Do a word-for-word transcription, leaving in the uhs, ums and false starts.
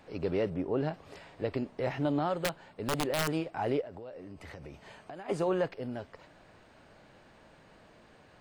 ايجابيات بيقولها، لكن احنا النهارده النادي الاهلي عليه اجواء الانتخابيه. انا عايز اقول لك انك